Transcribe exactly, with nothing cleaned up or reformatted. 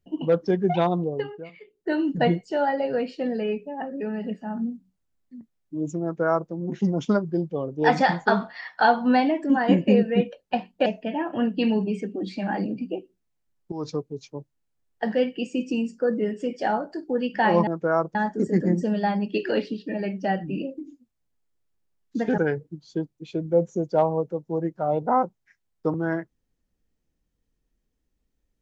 बच्चे की जान लोगे तुम क्या? तुम बच्चों वाले क्वेश्चन लेके आ रही हो मेरे सामने। इसमें तो यार तुमने मतलब दिल तोड़ दिया अच्छा एकदम से। अब अब मैं ना तुम्हारे फेवरेट एक्टर है उनकी मूवी से पूछने वाली हूँ, ठीक है? पूछो पूछो। अगर किसी चीज को दिल से चाहो तो पूरी ओह मैं तो यार कायनात उसे तुमसे मिलाने की कोशिश में लग जाती है। बताओ। शिट है, शि- शिद्दत से चाहो तो पूरी कायनात तुम्हें